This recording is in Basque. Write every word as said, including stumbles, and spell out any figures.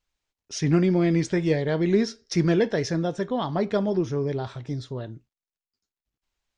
Sinonimoen hiztegia erabiliz, tximeleta izendatzeko hamaika modu zeudela jakin zuen.